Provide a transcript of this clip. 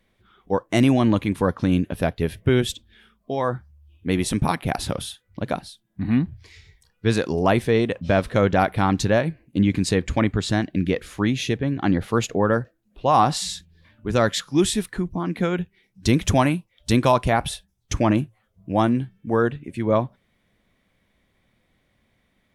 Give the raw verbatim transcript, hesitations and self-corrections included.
or anyone looking for a clean, effective boost, or maybe some podcast hosts like us. Mm-hmm. Visit lifeaid bevco dot com today, and you can save twenty percent and get free shipping on your first order. Plus, with our exclusive coupon code, D I N K twenty, D I N K all caps, twenty, one word, if you will,